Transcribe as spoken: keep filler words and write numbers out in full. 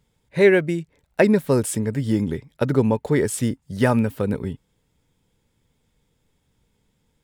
ꯍꯦ ꯔꯕꯤ, ꯑꯩꯅ ꯐꯜꯁꯤꯡ ꯑꯗꯨ ꯌꯦꯡꯂꯦ ꯑꯗꯨꯒ ꯃꯈꯣꯏ ꯑꯁꯤ ꯌꯥꯝꯅ ꯐꯅ ꯎꯏ꯫